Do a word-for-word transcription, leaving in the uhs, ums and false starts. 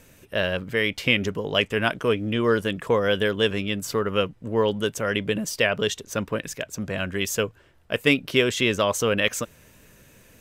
uh, very tangible. Like, they're not going newer than Korra. They're living in sort of a world that's already been established at some point. It's got some boundaries. So I think Kyoshi is also an excellent